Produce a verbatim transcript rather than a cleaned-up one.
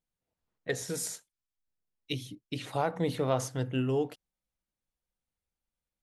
Es ist, ich, ich frage mich, was mit Loki